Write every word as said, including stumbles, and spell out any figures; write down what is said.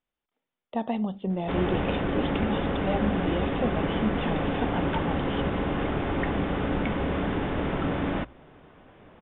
Dabei muss in der Regel kenntlich gemacht werden, wer für welchen Teil verantwortlich ist.